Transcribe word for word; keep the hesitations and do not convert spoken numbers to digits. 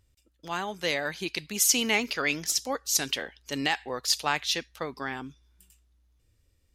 While there, he could be seen anchoring SportsCenter, the network's flagship program.